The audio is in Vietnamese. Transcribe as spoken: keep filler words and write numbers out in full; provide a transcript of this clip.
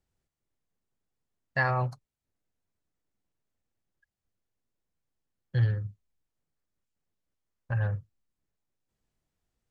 Sao không? Ừ. À.